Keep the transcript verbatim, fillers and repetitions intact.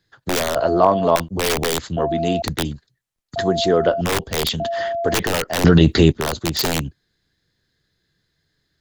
We are a long, long way away from where we need to be to ensure that no patient, particularly elderly people, as we've seen,